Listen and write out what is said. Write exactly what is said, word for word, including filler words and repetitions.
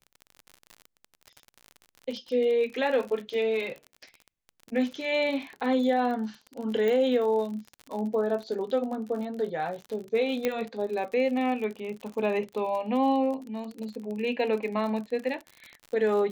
Es que, claro, porque no es que haya un rey o, o un poder absoluto como imponiendo ya, esto es bello, esto vale la pena, lo que está fuera de esto no, no, no se publica, lo quemamos, etcétera. Pero